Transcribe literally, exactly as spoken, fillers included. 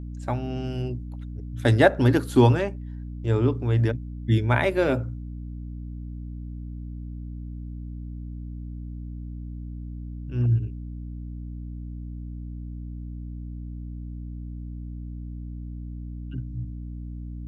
Xong phải nhất mới được xuống ấy, nhiều lúc mấy đứa vì mãi cơ. Ừ.